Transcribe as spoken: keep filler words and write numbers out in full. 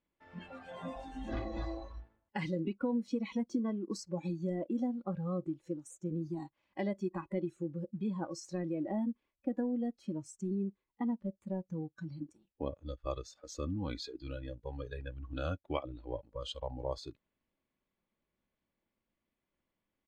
أهلا بكم في رحلتنا الأسبوعية إلى الأراضي الفلسطينية التي تعترف بها أستراليا الآن كدولة فلسطين. أنا بترا توق الهندي وأنا فارس حسن، ويسعدنا أن ينضم إلينا من هناك وعلى الهواء مباشرة مراسل